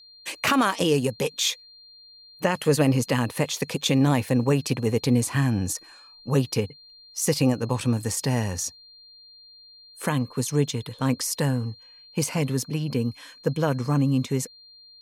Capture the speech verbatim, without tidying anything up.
Come out here, you bitch. That was when his dad fetched the kitchen knife and waited with it in his hands. Waited, sitting at the bottom of the stairs. Frank was rigid, like stone. His head was bleeding, the blood running into his